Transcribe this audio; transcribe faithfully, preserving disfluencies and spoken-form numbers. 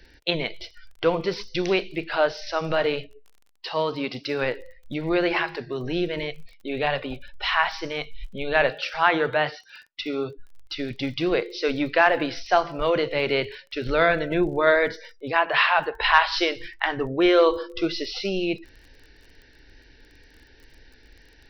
in it. Don't just do it because somebody told you to do it. You really have to believe in it. You gotta be passionate. You gotta try your best to to to do it. So you gotta be self-motivated to learn the new words. You got to have the passion and the will to succeed.